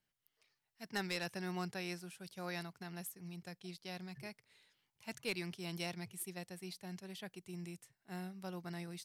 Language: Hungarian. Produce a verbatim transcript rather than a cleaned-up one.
Hát nem véletlenül mondta Jézus, hogyha olyanok nem leszünk, mint a kisgyermekek. Hát kérjünk ilyen gyermeki szívet az Istentől, és akit indít valóban a Jóisten